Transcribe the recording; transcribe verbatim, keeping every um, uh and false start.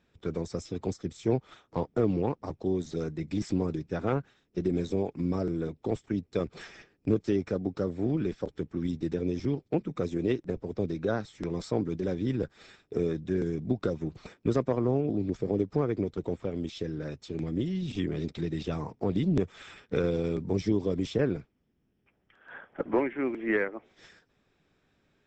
dans sa circonscription en un mois à cause des glissements de terrain et des maisons mal construites. Notez qu'à Bukavu, les fortes pluies des derniers jours ont occasionné d'importants dégâts sur l'ensemble de la ville euh, de Bukavu. Nous en parlons ou nous ferons le point avec notre confrère Michel Tirmouami. J'imagine qu'il est déjà en ligne. Euh, bonjour Michel. Bonjour J R.